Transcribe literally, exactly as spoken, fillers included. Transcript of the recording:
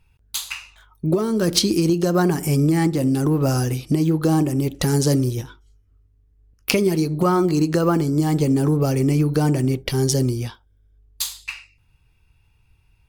Ggwanga ki erigabana ennyanja Nalubaale ne Uganda ne Tanzania? Kenya ly'eggwanga erigabana ennyanja Nalubaale ne Uganda ne Tanzania.